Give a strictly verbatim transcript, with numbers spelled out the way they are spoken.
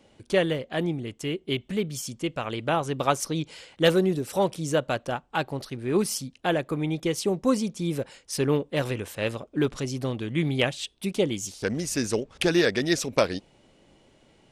Calais anime l'été et plébiscité par les bars et brasseries. La venue de Frankie Zapata a contribué aussi à la communication positive, selon Hervé Lefebvre, le président de l'U M I H du Calaisis. À mi-saison, Calais a gagné son pari.